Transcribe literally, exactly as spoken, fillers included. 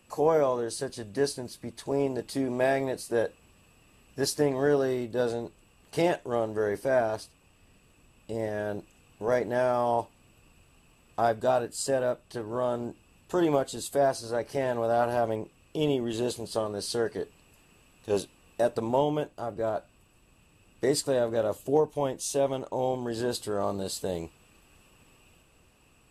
coil, there's such a distance between the two magnets that this thing really doesn't can't run very fast. And right now I've got it set up to run pretty much as fast as I can without having any resistance on this circuit, because at the moment I've got basically I've got a four point seven ohm resistor on this thing.